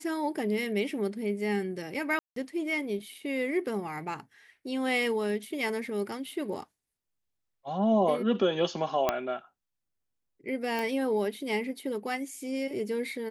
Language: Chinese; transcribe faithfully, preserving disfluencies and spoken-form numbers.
像我感觉也没什么推荐的，要不然我就推荐你去日本玩儿吧，因为我去年的时候刚去过。哦，日本有什么好玩的？日本，因为我去年是去的关西，也就是